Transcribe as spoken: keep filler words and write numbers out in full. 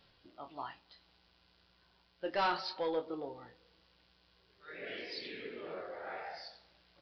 of light. The Gospel of the Lord. Praise to you, Lord Christ.